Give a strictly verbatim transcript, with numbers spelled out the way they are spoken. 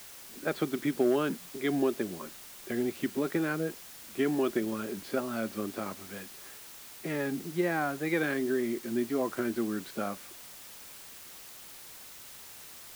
That's what the people want. Give them what they want. They're going to keep looking at it, give them what they want, and sell ads on top of it. And yeah, they get angry and they do all kinds of weird stuff.